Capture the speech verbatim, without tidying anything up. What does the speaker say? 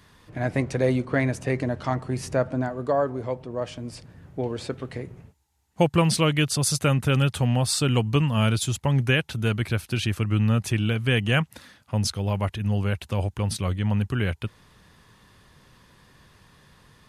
And I think today Ukraine has taken a concrete step in that regard. We hope the Russians will reciprocate. Hopplandslagets assistenttrener Thomas Lobben er suspendert, det bekrefter skiforbundet til V G. Han skal ha vært involvert da hopplandslaget manipulerte